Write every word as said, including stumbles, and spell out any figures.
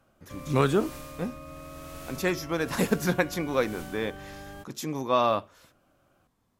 뭐죠? 네? 아니, 제 주변에 다이어트를 한 친구가 있는데 그 친구가